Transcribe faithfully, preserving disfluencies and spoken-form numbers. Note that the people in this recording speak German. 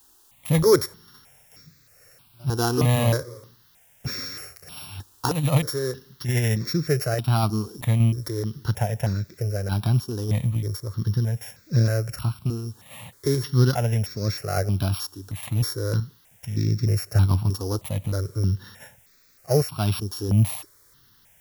Na gut. Na dann, äh, alle Leute, die zu viel Zeit haben, können den Parteitag in seiner ganzen Länge übrigens noch im Internet äh, betrachten. Ich würde allerdings vorschlagen, dass die Beschlüsse, die die nächsten Tage auf unserer Website landen, ausreichend sind,